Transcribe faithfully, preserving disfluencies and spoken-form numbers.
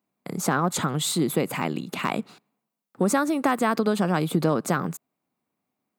想要尝试，所以才离开。我相信大家多多少少也许都有这样子